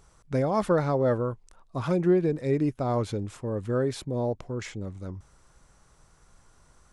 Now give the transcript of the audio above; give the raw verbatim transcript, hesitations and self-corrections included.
They offer, however, one hundred eighty thousand for a very small portion of them.